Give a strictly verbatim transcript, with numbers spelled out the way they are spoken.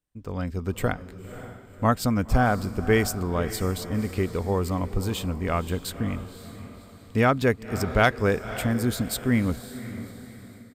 the length of the track. Marks on the tabs at the base of the light source indicate the horizontal position of the object screen. The object is a backlit, translucent screen with